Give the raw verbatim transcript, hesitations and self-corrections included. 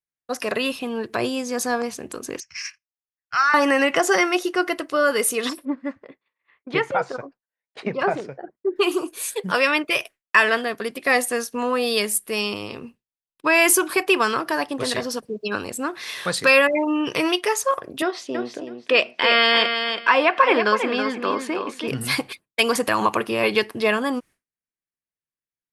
los que rigen el país, ya sabes, entonces. Ay, no, en el caso de México, ¿qué te puedo decir? Yo ¿Qué pasa? siento, ¿Qué yo pasa? siento. Obviamente, hablando de política, esto es muy, este, pues subjetivo, ¿no? Cada quien Pues tendrá sí, sus opiniones, ¿no? pues sí. Pero en, en mi caso, yo siento que eh, allá para el dos mil doce, es que Ujú. tengo ese trauma porque yo, yo era una